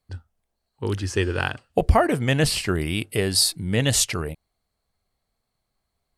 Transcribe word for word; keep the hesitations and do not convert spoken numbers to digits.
What would you say to that? Well, part of ministry is ministering.